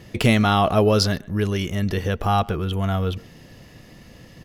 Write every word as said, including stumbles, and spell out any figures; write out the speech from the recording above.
it came out, I wasn't really into hip hop. It was when I was